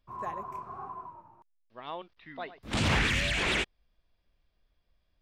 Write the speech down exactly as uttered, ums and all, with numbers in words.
Pathetic. Round two. Fight.